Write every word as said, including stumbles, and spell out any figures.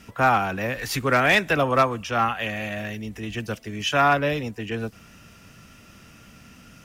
locale. Sicuramente lavoravo già eh, in intelligenza artificiale, in intelligenza